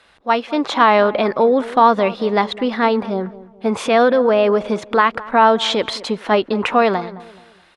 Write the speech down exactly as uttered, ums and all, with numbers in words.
wife and child and old father he left behind him, and sailed away with his black-prowed ships to fight in Troyland.